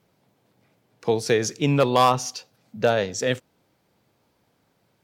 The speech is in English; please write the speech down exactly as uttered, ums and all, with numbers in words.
Paul says, in the last days. And